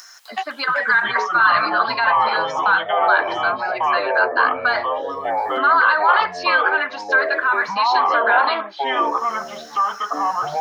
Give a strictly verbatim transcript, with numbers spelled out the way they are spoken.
It should be able to grab your spot. And we've only got a few spots left, so I'm really excited about that. But, Mo, I wanted to kind of just start the conversation surrounding...